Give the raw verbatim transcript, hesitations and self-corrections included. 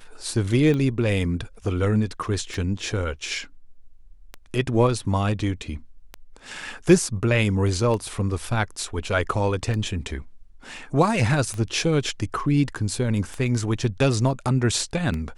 severely blamed the learned Christian Church. It was my duty. This blame results from the facts which I call attention to. Why has the Church decreed concerning things which it does not understand?